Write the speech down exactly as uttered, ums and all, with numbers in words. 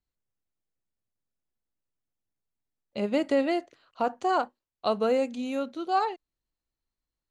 Evet, evet. Hatta abaya giyiyordular